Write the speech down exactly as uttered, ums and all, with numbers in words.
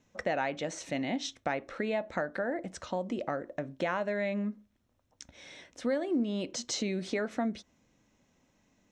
that I just finished by Priya Parker. It's called The Art of Gathering. It's really neat to hear from people